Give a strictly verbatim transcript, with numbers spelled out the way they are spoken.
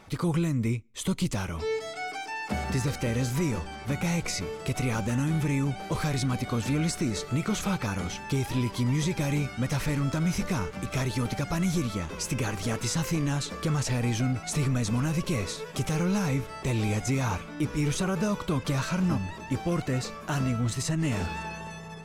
Τικό γλέντι στο Κύτταρο. Τις Δευτέρες δύο, δεκαέξι και τριάντα Νοεμβρίου, ο χαρισματικός βιολιστής Νίκος Φάκαρος και οι θρυλικοί μιουζικαροί μεταφέρουν τα μυθικά Ικαριώτικα πανηγύρια στην καρδιά της Αθήνας και μας χαρίζουν στιγμές μοναδικές. κιτταρολάιβ τελεία τζι άρ. Υπήρου σαράντα οκτώ και Αχαρνών. Οι πόρτες ανοίγουν στις εννέα.